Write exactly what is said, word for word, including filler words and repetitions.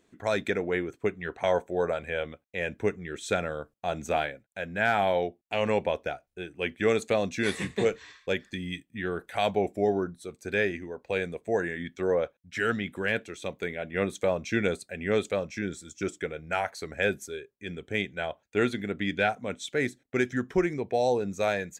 You probably get away with putting your power forward on him and putting your center on Zion. And now, I don't know about that. Like Jonas Valanciunas, you put like the your combo forwards of today who are playing the four. You know, you throw a Jeremy Grant or something on Jonas Valanciunas, and Jonas Valanciunas is just going to knock some heads in the paint. Now, there isn't going to be that much space, but if you're putting the ball in Zion's